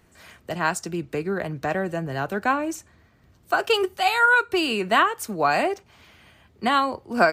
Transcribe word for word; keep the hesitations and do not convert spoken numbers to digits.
that has to be bigger and better than the other guys? Fucking therapy, that's what. Now, look,